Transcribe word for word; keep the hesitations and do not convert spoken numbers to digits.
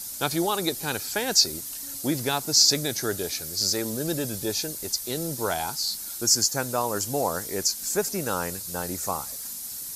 Now, if you want to get kind of fancy, we've got the Signature Edition. This is a limited edition. It's in brass. This is ten dollars more. It's fifty-nine ninety-five.